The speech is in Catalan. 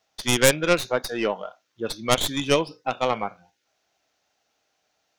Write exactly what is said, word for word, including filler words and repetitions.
Els divendres vaig a ioga i els dimarts i dijous a Galammarga.